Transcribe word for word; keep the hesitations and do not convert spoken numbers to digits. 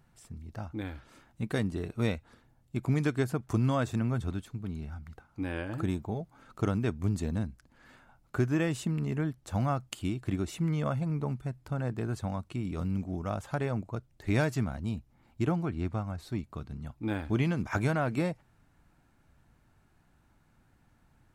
있습니다. 네. 그러니까 이제 왜 이 국민들께서 분노하시는 건 저도 충분히 이해합니다. 네. 그리고 그런데 문제는 그들의 심리를 정확히 그리고 심리와 행동 패턴에 대해서 정확히 연구라 사례 연구가 돼야지만이 이런 걸 예방할 수 있거든요. 네. 우리는 막연하게